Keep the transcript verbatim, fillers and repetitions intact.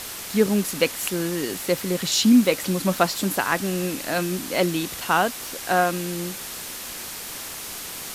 Regierungswechsel, sehr viele Regimewechsel, muss man fast schon sagen, ähm, erlebt hat. Ähm,